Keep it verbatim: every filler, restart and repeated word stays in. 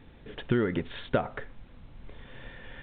through, it gets stuck.